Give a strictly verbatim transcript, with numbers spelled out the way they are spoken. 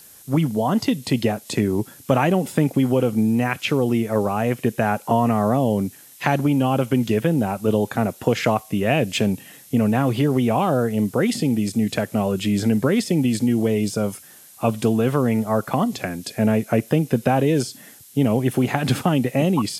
we wanted to get to, but I don't think we would have naturally arrived at that on our own had we not have been given that little kind of push off the edge. And, you know, now here we are embracing these new technologies and embracing these new ways of of delivering our content. And I, I think that that is, you know, if we had to find any